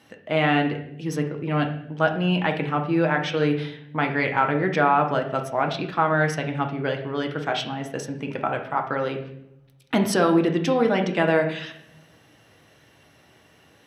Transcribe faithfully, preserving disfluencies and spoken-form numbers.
And he was like, you know what, let me, I can help you actually migrate out of your job. Like, let's launch e-commerce. I can help you like really professionalize this and think about it properly. And so we did the jewelry line together.